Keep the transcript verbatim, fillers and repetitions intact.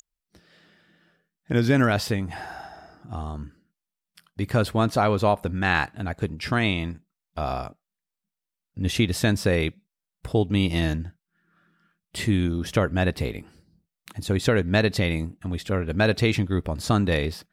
And it was interesting um, because once I was off the mat and I couldn't train, uh, Nishida Sensei pulled me in to start meditating. And so he started meditating, and we started a meditation group on Sundays.